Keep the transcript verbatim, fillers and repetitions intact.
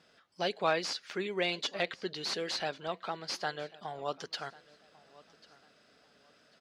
Likewise, free-range egg producers have no common standard on what the term